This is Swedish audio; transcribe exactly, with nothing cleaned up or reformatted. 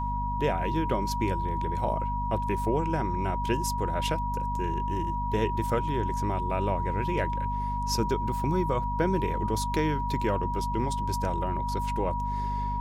det är ju de spelregler vi har. Att vi får lämna pris på det här sättet. I, i, det, det följer ju liksom alla lagar och regler. Så då, då får man ju vara öppen med det. Och då ska ju, tycker jag, då, då måste beställaren också förstå att